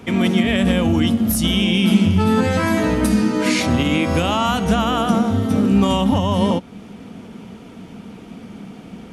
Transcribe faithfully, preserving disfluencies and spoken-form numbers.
Мне уйти, шли года, но